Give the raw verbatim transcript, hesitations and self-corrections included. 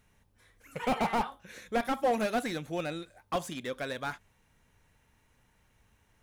แล้วกระโปรงเธอก็สีชมพูนั้นเอาสีเดียวกันเลยปะ